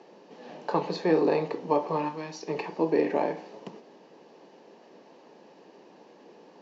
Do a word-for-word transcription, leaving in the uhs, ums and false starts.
Compassville Link, Wapona West, and Keppel Bay Drive.